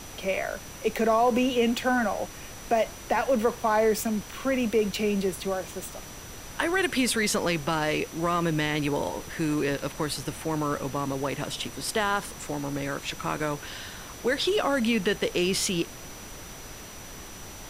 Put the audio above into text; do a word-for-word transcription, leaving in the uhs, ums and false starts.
care. It could all be internal, but that would require some pretty big changes to our system. I read a piece recently by Rahm Emanuel, who, of course, is the former Obama White House chief of staff, former mayor of Chicago, where he argued that the A C